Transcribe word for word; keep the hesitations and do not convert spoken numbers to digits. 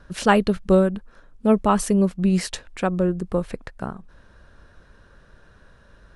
flight of bird, nor passing of beast troubled the perfect calm.